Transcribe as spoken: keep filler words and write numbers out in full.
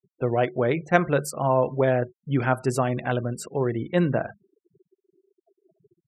the right way. Templates are where you have design elements already in there.